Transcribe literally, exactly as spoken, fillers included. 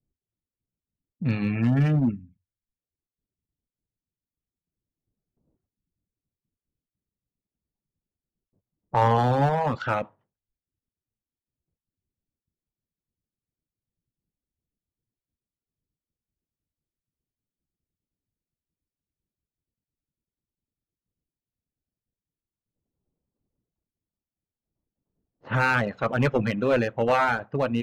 อืมอ๋อครับใช่ครับอันนี้ผมเห็นด้วยเลยเพราะว่าทุกวันนี้